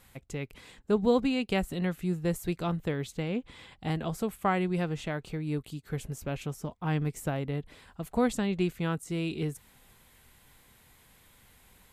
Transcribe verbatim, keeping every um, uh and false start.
hectic. There will be a guest interview this week on Thursday, and also Friday we have a shower karaoke Christmas special, so I'm excited. Of course, ninety Day Fiancé is